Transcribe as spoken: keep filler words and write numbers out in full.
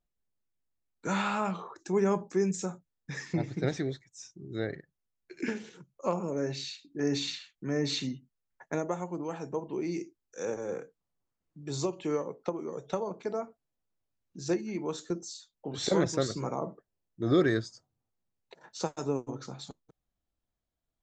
اه كنت بقول يا رب انسى. انا كنت ناسي بوسكيتس ازاي. اه ماشي ماشي ماشي. انا بقى هاخد واحد برضه ايه، آه بالظبط يعتبر يعتبر كده زي بوسكيتس استنى قرصات استنى نص استنى، الملعب. ده دوري يا اسطى. صح دورك، صح صح.